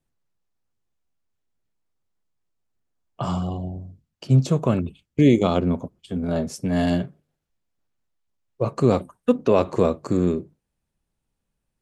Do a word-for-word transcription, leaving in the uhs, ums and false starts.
ああ、緊張感に種類があるのかもしれないですね。ワクワク、ちょっとワクワク、